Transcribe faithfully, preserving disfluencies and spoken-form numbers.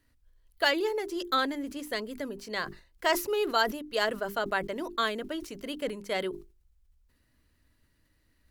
కల్యాణజీ ఆనందజీ సంగీతమిచ్చిన కస్మే వాదే ప్యార్ వఫా పాటను ఆయనపై చిత్రీకరించారు.